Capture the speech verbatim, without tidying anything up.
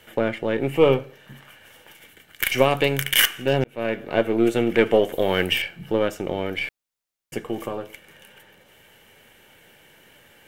flashlight. And for dropping them, if I ever lose them, they're both orange, fluorescent orange. It's a cool color.